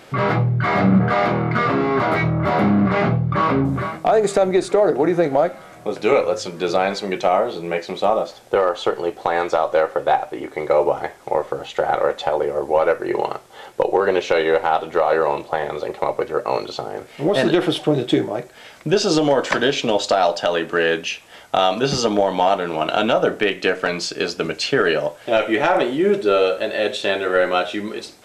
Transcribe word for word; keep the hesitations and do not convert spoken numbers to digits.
I think it's time to get started. What do you think, Mike? Let's do it. Let's design some guitars and make some sawdust. There are certainly plans out there for that that you can go by, or for a Strat or a Tele or whatever you want. But we're going to show you how to draw your own plans and come up with your own design. And what's and the difference between the two, Mike? This is a more traditional style Tele bridge. Um, this is a more modern one. Another big difference is the material. Now, if you haven't used a, an edge sander very much, you, it's